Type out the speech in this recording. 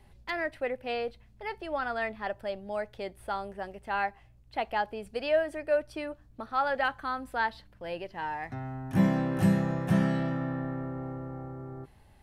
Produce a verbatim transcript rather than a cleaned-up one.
and our Twitter page. And if you want to learn how to play more kids' songs on guitar, check out these videos or go to mahalo dot com slash play guitar.